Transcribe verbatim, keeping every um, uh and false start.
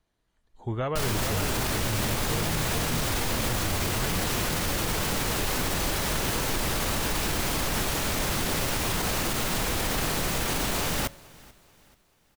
Jugaba de defensa.